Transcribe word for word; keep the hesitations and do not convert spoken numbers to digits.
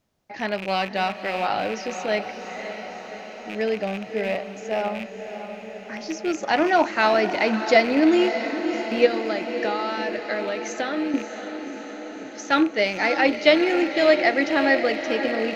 Kind of logged off for a while, I was just, like, really going through it, so I just was I don't know how I d I genuinely feel like God or, like, some something I I genuinely feel like every time I've, like, taken a leap